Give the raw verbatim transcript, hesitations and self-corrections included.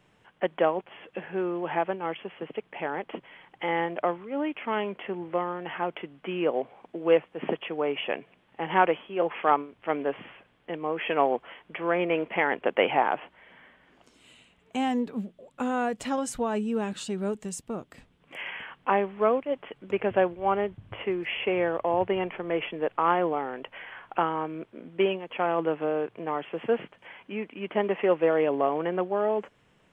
adults who have a narcissistic parent and are really trying to learn how to deal with the situation and how to heal from, from this emotional, draining parent that they have. And uh, tell us why you actually wrote this book. I wrote it because I wanted to share all the information that I learned. Um, being a child of a narcissist, you you tend to feel very alone in the world.